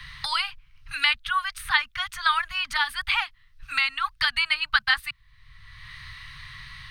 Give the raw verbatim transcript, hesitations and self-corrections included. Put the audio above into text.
ਓਏ, ਮੈਟਰੋ ਵਿੱਚ ਸਾਈਕਲ ਚਲਾਉਣ ਦੀ ਇਜਾਜ਼ਤ ਹੈ? ਮੈਨੂੰ ਕਦੇ ਨਹੀਂ ਪਤਾ ਸੀ।